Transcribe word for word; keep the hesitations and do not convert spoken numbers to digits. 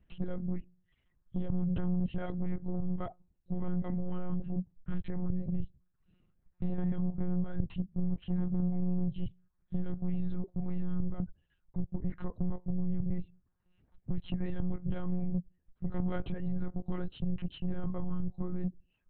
Kilabui, Yamundamu Shagui Gumba, Urangamuambu, Achamunigi, Yamugambanti, Umukinagamuji, Ilabuizo, Umuyamba, Ukuika Umakunyugi, Uchibera Mudamu, Ngabata Yinza Kukola Kintu Kiyamba Wankobe,